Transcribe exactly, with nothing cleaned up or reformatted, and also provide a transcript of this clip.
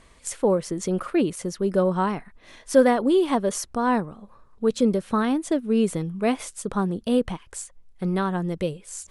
These forces increase as we go higher, so that we have a spiral which in defiance of reason rests upon the apex and not on the base.